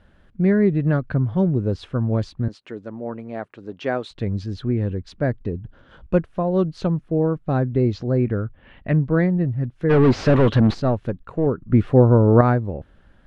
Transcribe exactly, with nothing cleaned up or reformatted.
Mary did not come home with us from Westminster the morning after the joustings as we had expected, but followed some four or five days later, and Brandon had fairly settled himself at court before her arrival.